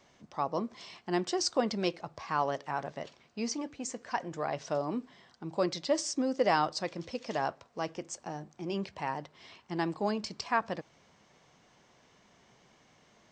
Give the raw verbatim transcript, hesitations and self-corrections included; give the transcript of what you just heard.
problem, and I'm just going to make a palette out of it. Using a piece of cut and dry foam, I'm going to just smooth it out so I can pick it up like it's a, an ink pad, and I'm going to tap it